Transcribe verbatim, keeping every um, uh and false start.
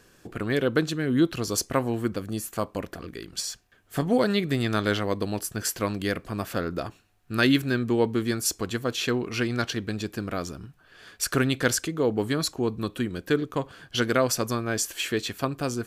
Premierę będzie miał jutro za sprawą wydawnictwa Portal Games. Fabuła nigdy nie należała do mocnych stron gier pana Felda. Naiwnym byłoby więc spodziewać się, że inaczej będzie tym razem. Z kronikarskiego obowiązku odnotujmy tylko, że gra osadzona jest w świecie fantasy